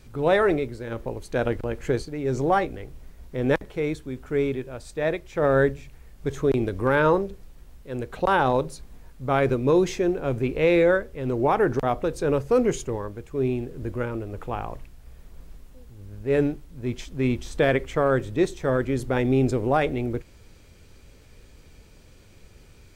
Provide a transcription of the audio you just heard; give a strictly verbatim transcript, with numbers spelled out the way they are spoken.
glaring example of static electricity is lightning. In that case, we've created a static charge between the ground and the clouds by the motion of the air and the water droplets in a thunderstorm between the ground and the cloud. Then the, ch the static charge discharges by means of lightning.